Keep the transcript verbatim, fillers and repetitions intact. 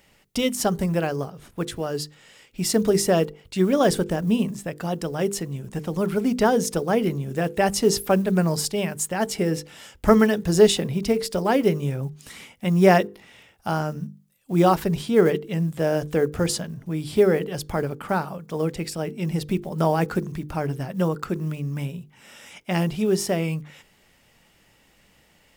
did something that I love, which was he simply said, do you realize what that means? That God delights in you, that the Lord really does delight in you, that that's his fundamental stance. That's his permanent position. He takes delight in you. And yet um, we often hear it in the third person. We hear it as part of a crowd. The Lord takes delight in his people. No, I couldn't be part of that. No, it couldn't mean me. And he was saying,